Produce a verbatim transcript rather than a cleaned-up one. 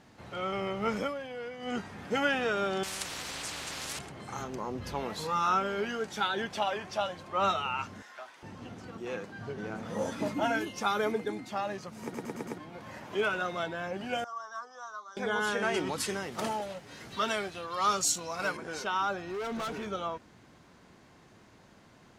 I'm, I'm Thomas. Uh, you're, Char you're, Char you're Charlie's brother. Yeah, yeah. I know Charlie, I mean Charlie's a... You don't know my name, you don't know my name, you don't know my hey, name. What's your name? What's your name? Uh, my name is Russell, I know my Charlie. You're a monkey that I'm...